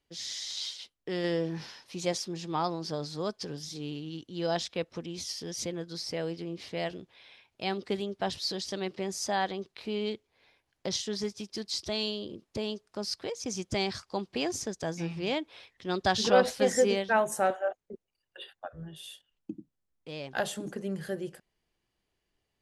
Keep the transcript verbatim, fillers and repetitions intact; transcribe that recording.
eh, fizéssemos mal uns aos outros, e, e eu acho que é por isso a cena do céu e do inferno é um bocadinho para as pessoas também pensarem que as suas atitudes têm, têm consequências e têm recompensa, estás a ver? Que não estás Mas só eu a acho que é fazer. radical, sabes? Acho que de todas formas. É, Acho um bocadinho radical.